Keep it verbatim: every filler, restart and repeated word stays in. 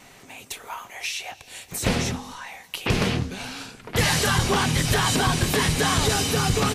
made through ownership and social hierarchy. Get up on the top of the system.